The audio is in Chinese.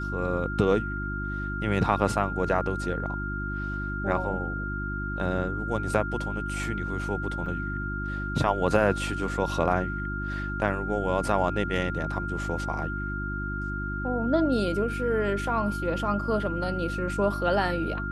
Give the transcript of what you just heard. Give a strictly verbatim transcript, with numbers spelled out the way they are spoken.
和德语，因为它和三个国家都接壤。然后，呃，如果你在不同的区，你会说不同的语。像我在的区就说荷兰语，但如果我要再往那边一点，他们就说法语。哦，那你就是上学上课什么的，你是说荷兰语呀？